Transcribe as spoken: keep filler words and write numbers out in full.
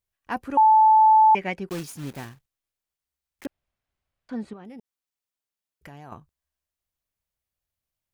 앞으로 가 되고 있습니다. 그 선수와는 까요?